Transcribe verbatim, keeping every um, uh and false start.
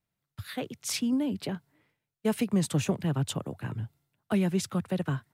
præ-teenager. Jeg fik menstruation, da jeg var tolv år gammel. Og jeg vidste godt, hvad det var.